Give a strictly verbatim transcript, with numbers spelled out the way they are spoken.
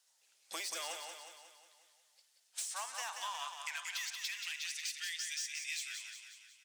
Please don't. From that law, and we just, Jen and I just experienced this in Israel.